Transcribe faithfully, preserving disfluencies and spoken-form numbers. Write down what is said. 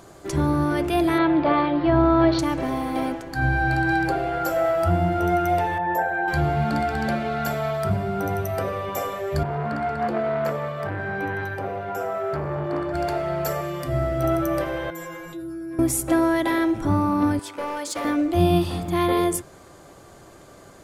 تا دلم دریا شود، دوست دارم پاک باشم بهتر از